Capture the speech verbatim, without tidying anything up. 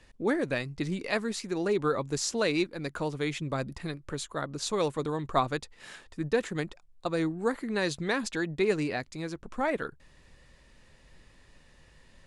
Where, then, did he ever see the labor of the slave and the cultivation by the tenant prescribe the soil for their own profit, to the detriment of a recognized master daily acting as a proprietor?